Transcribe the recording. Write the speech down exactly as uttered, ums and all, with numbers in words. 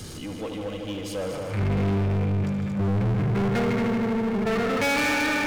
you, what you want to hear. So.